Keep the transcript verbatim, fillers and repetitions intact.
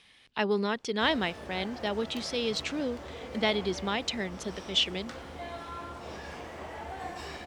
"I will not deny, my friend, that what you say is true, and that it is my turn," said the fisherman.